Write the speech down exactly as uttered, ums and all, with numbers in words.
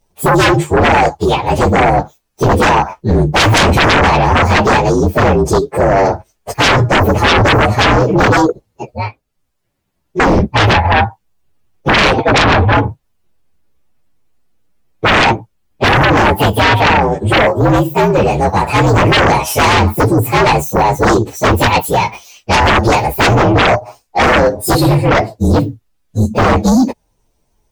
今天除了点了这个这个叫嗯白饭之外，然后还点了一份这个汤豆腐汤，豆腐汤里面嗯白饭汤，点这个白饭汤，然后呢再加上肉，因为三个人的话，他那个肉啊是按自助餐来算，所以不算价钱，然后点了三份肉，呃其实是一一呃第一